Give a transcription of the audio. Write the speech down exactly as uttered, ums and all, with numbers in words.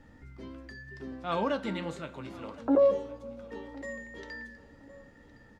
Ahora tenemos la coliflor.